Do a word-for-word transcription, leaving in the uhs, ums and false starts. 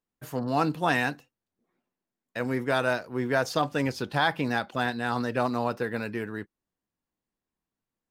from one plant, and we've got a we've got something that's attacking that plant now, and they don't know what they're going to do to replace.